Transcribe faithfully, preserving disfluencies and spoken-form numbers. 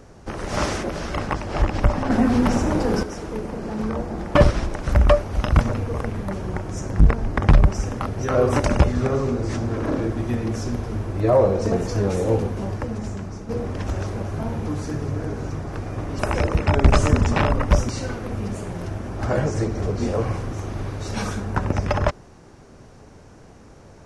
Yellow is it's nearly over. I don't think it'll be over.